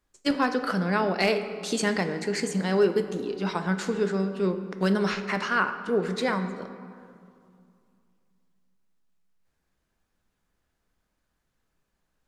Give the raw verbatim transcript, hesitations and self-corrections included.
计划就可能让我哎提前感觉这个事情哎我有个底，就好像出去的时候就不会那么害怕，就我是这样子的。